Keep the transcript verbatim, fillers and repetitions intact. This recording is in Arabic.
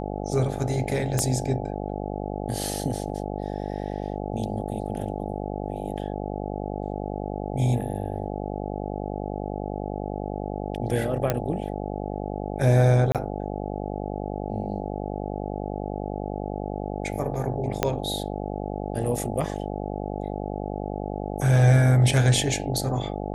الزرافة دي كائن لذيذ جدا. مين ممكن يكون قلبه كبير؟ مين؟ بأربع رجول؟ آه لا، مم. مش أربع رجول خالص. هل هو في البحر؟ آه مش هغششك بصراحة.